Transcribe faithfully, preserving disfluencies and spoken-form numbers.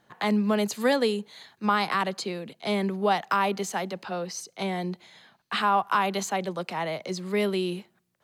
And when it's really my attitude and what I decide to post and how I decide to look at it is really